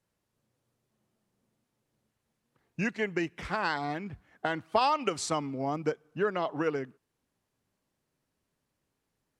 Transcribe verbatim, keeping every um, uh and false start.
You can be kind and fond of someone that you're not really